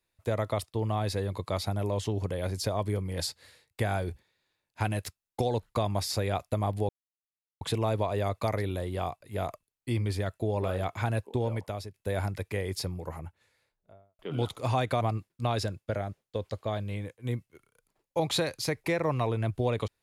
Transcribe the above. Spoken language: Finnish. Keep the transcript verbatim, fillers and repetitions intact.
ja rakastuu naiseen, jonka kanssa hänellä on suhde ja sitten se aviomies käy hänet kolkkaamassa ja tämän vuoksi laiva ajaa karille ja, ja ihmisiä kuolee ja hänet tuomitaan sitten ja hän tekee itsemurhan. Mutta haikaavan naisen perään totta kai, niin, niin onko se, se kerronnallinen puoli,